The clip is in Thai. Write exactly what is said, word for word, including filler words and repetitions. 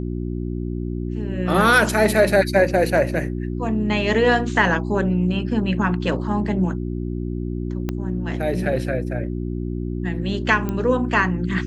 คืออ่าใช่ใช่ใช่ใช่ใช่ใช่ใช่คนในเรื่องแต่ละคนนี่คือมีความเกี่ยวข้องกันหมดทุกคนเหมือนใช่ใช่ใช่ใช่เหมือนมีกรรมร่วมกันค่ะ